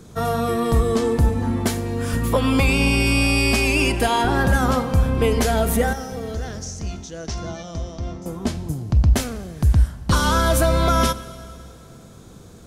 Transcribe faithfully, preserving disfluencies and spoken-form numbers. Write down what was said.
Famita mengavia ora si giacao.